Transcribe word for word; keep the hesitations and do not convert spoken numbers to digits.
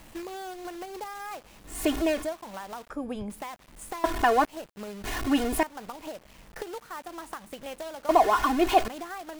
มึงมันไม่ได้ซิกเนเจอร์ของร้านเราคือวิงแซ่บแซ่บแปลว่าเผ็ดมึงวิงแซ่บมันต้องเผ็ดคือลูกค้าจะมาสั่งซิกเนเจอร์แล้วก็บอกว่าเอาไม่เผ็ดไม่ได้มัน